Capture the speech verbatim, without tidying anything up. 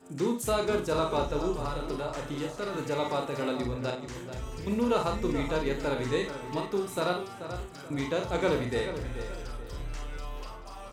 ದೂದ್ಸಾಗರ್ ಜಲಪಾತವು ಭಾರತದ ಅತಿ ಎತ್ತರದ ಜಲಪಾತಗಳಲ್ಲಿ ಒಂದಾಗಿದೆ. ಮುನ್ನೂರ ಹತ್ತು ಮೀಟರ್ ಎತ್ತರವಿದೆ ಮತ್ತು ಸರ ಮೀಟರ್ ಅಗಲವಿದೆ.